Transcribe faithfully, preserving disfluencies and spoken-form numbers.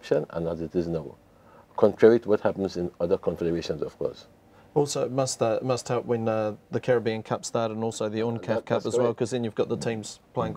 and as it is now, contrary to what happens in other confederations, of course. Also, it must, uh, must help when uh, the Caribbean Cup started and also the O N C A F Cup as well, because then you've got the teams playing